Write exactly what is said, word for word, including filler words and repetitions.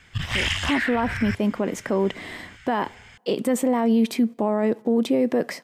I can't for the life of me think what it's called, but it does allow you to borrow audiobooks